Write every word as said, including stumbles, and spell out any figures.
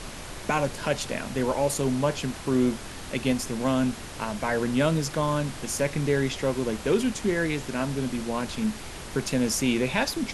about a touchdown. They were also much improved against the run. Uh, Byron Young is gone. The secondary struggle. Like, those are two areas that I'm going to be watching for Tennessee. They have some